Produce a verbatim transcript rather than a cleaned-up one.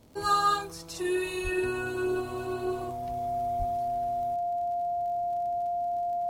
belongs to you.